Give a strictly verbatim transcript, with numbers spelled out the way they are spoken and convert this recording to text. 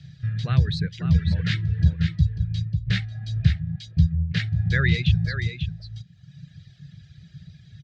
Flower sifter. Flower sifter. Variations. Variations.